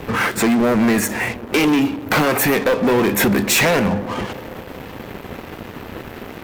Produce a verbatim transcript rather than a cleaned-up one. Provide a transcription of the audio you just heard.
so you won't miss any content uploaded to the channel.